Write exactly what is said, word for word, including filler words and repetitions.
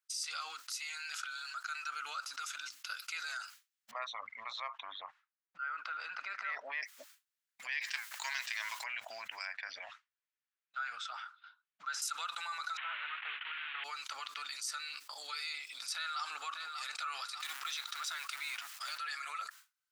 سي اوت سي ان في المكان ده بالوقت ده في كده يعني مثلا. بالظبط بالظبط. ايوه انت انت كده كده ويكتب كومنت جنب كل كود وهكذا. ايوه صح. بس برضو مهما كان صح زي ما انت بتقول هو انت برضو الانسان هو ايه الانسان اللي عامله برضو يعني انت لو هتديله بروجكت مثلا كبير هيقدر يعمله لك